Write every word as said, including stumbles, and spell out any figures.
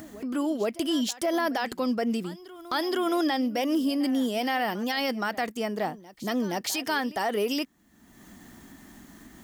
ಇಬ್ರು ಒಟ್ಟಿಗೆ ಇಷ್ಟೆಲ್ಲ ದಾಟ್ಕೊಂಡ್ ಬಂದಿವಿ ಅಂದ್ರೂನು ನನ್ ಬೆನ್ ಹಿಂದ್ ನೀ ಏನಾರ ಅನ್ಯಾಯದ್ ಮಾತಾಡ್ತಿ ಅಂದ್ರ ನಂಗ್ ನಕ್ಷಿಕಾ ಅಂತ ರೇಗ್ಲಿಕ್